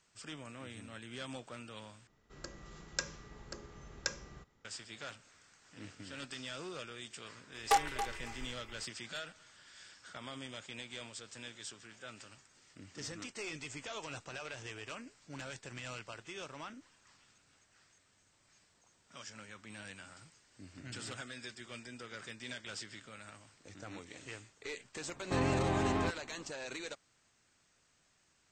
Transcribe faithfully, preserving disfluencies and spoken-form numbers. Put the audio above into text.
sufrimos, ¿no? Y nos aliviamos cuando clasificar. Uh-huh. Yo no tenía duda, lo he dicho desde siempre, que Argentina iba a clasificar. Jamás me imaginé que íbamos a tener que sufrir tanto, ¿no? Uh-huh. ¿Te sentiste identificado con las palabras de Verón una vez terminado el partido, Román? No, yo no voy a opinar de nada. Uh-huh. Yo solamente estoy contento que Argentina clasificó, nada más. Está muy bien. bien. Eh, ¿Te sorprendería, Román, entrar a la cancha de River